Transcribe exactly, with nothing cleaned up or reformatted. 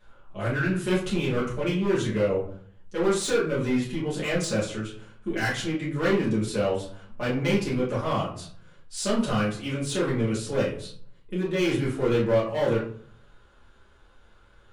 one hundred fifteen or twenty years ago, there were certain of these people's ancestors who actually degraded themselves by mating with the Hans, sometimes even serving them as slaves, in the days before they brought all their